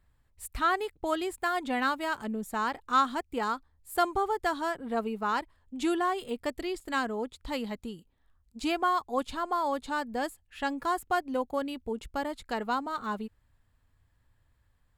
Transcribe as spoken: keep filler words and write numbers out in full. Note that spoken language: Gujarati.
સ્થાનિક પોલીસના જણાવ્યા અનુસાર આ હત્યા સંભવતઃ રવિવાર, જુલાઈ એકત્રીસના રોજ થઈ હતી, જેમાં ઓછામાં ઓછા દસ શંકાસ્પદ લોકોની પૂછપરછ કરવામાં આવી.